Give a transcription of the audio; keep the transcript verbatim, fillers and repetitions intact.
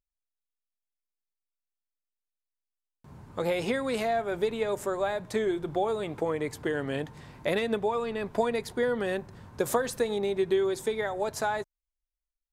Okay, here we have a video for lab two, the boiling point experiment. And in the boiling point experiment, the first thing you need to do is figure out what size